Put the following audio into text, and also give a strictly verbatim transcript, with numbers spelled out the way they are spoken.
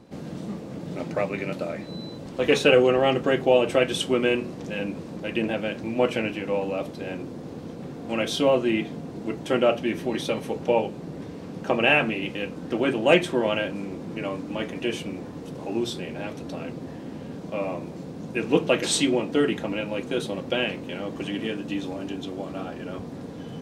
I'm probably going to die. Like I said, I went around the break wall, I tried to swim in, and I didn't have much energy at all left. And when I saw the, what turned out to be a forty-seven foot boat coming at me, it, the way the lights were on it, and you know, my condition, hallucinating half the time, um, it looked like a C one thirty coming in like this on a bank, you know, because you could hear the diesel engines and whatnot, you know.